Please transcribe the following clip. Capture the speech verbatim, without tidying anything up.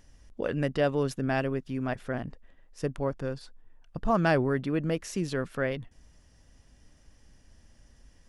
"What in the devil is the matter with you, my friend?" said Porthos. "Upon my word, you would make Caesar afraid."